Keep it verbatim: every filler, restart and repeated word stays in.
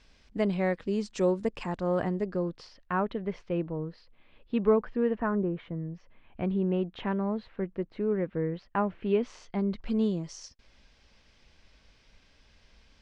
Then Heracles drove the cattle and the goats out of the stables. He broke through the foundations, and he made channels for the two rivers, Alpheus and Peneus.